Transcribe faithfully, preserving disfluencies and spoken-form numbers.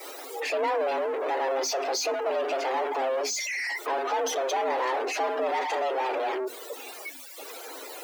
Finalment, davant la situació política del país, el cònsol general fou cridat a Libèria.